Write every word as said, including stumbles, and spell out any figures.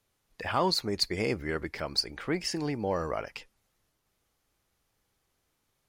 The housemaid's behavior becomes increasingly more erratic.